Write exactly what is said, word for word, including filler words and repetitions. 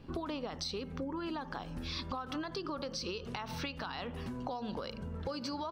পড়ে গেছে পুরো এলাকায়। ঘটনাটি ঘটেছে আফ্রিকার কঙ্গোয়। ওই যুবক